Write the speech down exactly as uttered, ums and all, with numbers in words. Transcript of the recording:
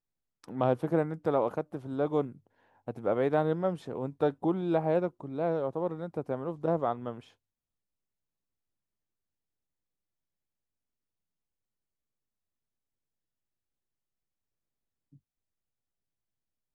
ما هي الفكرة ان انت لو اخدت في اللاجون هتبقى بعيد عن الممشى، وانت كل حياتك كلها يعتبر ان انت هتعمله في دهب عن الممشى.